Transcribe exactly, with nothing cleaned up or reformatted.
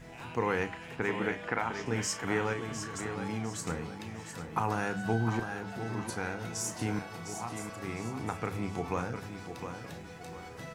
projekt, který bude krásný, skvělý, výnosný, ale bohužel v ruce s tím bohatstvím na první pohled